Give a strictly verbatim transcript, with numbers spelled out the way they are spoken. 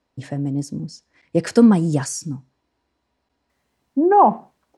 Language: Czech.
feminismus? Jak v tom mají jasno? No,